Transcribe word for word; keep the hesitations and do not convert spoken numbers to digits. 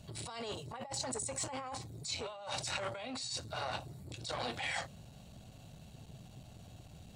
Funny. My best friend's a six and a half, two. Uh, Tyra Banks? Uh, it's our only pair.